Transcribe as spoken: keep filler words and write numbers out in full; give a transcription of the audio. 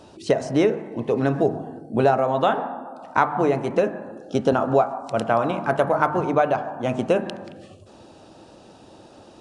siap sedia untuk menempuh bulan Ramadan. Apa yang kita kita nak buat pada tahun ni, ataupun apa ibadah yang kita